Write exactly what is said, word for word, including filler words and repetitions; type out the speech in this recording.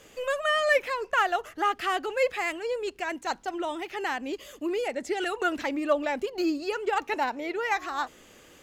มากๆเลยค่ะตายแล้วราคาก็ไม่แพงแล้วยังมีการจัดจำลองให้ขนาดนี้อุ้ยไม่อยากจะเชื่อเลยว่าเมืองไทยมีโรงแรมที่ดีเยี่ยมยอดขนาดนี้ด้วยอะค่ะ